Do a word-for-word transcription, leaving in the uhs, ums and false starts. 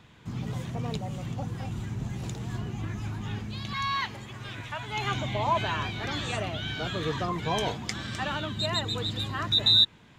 Come on, then. How did they have the ball back? I don't get it. That was a dumb call. I don't, I don't get it. What just happened?